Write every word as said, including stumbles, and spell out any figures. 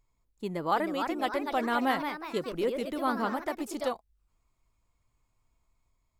இந்த வாரம் meeting attend பண்ணாம எப்படியோ திட்டு வாங்காம தப்பிச்சிட்டோம்.